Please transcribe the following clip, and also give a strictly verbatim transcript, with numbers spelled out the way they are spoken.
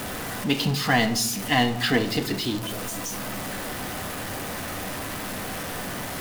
making friends and creativity.